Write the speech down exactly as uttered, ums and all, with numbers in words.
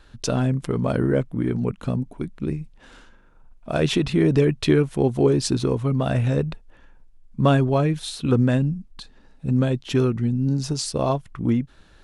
time for my requiem would come quickly. I should hear their tearful voices over my head, my wife's lament, and my children's soft weep.